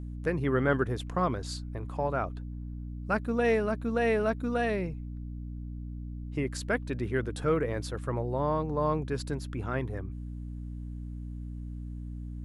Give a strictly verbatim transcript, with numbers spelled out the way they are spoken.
Then he remembered his promise and called out, "Laculay, laculay, laculay!" He expected to hear the toad answer from a long, long distance behind him.